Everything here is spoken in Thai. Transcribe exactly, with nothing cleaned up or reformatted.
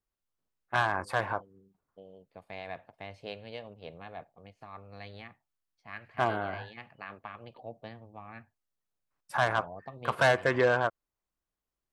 อ่าใช่ครับเออกาแฟแบบกาแฟเชนก็เยอะผมเห็นมาแบบอเมซอนอะไรเงี้ยช้างไทอ่ยอะไรเงี้ายตามปั๊มนี่ครบเลยนะคุณปอนะอ๋อใช่ครับต้องมีกาแฟกาแฟจะเยอะครับ